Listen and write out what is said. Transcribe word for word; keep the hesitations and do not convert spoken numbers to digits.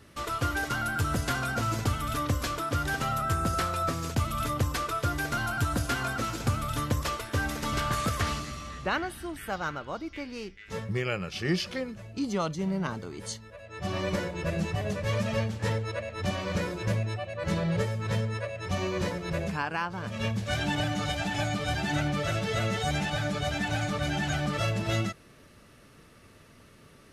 Danas su sa vama voditelji Milena Šiškin i Đorđe Nenadović. Karavan.